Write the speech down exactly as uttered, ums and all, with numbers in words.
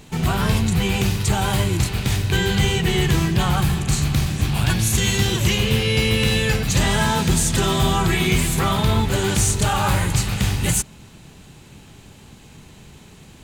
Bind me tight, believe it or not, I'm still here. Tell the story from the start. Let's